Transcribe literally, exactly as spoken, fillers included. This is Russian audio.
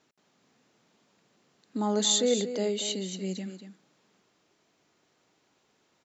малыши и летающие звери